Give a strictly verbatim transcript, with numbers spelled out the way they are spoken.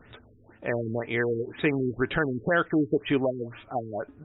and that you're seeing these returning characters that you love uh,